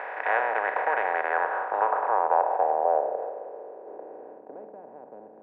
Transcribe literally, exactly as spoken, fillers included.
and the recording medium look through that same lens. To make that happen,